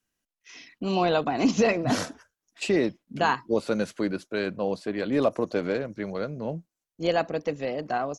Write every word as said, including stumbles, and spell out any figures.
Nu mă uit la bani, exact, da. Ce da. o să ne spui despre nouă serial? E la ProTV, în primul rând, nu? E la ProTV, da, o